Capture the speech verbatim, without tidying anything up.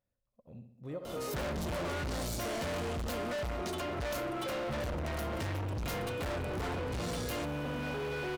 무역